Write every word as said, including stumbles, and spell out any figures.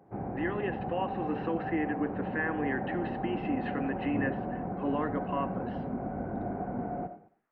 The earliest fossils associated with the family are two species from the genus Pelargopappus.